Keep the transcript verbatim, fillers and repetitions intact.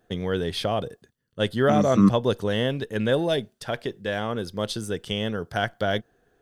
where they shot it. Like you're out mm-hmm. on public land and they'll like tuck it down as much as they can or pack bag